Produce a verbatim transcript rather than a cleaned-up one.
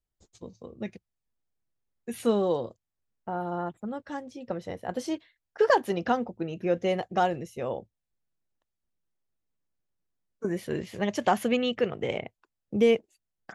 そうそう。だけど、そう。ああ、その感じかもしれないです。私、くがつに韓国に行く予定ながあるんですよ。そうです、そうです。なんかちょっと遊びに行くので、で、